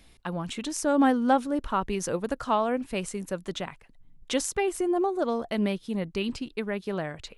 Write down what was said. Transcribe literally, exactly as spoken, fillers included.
I want you to sew my lovely poppies over the collar and facings of the jacket, just spacing them a little and making a dainty irregularity.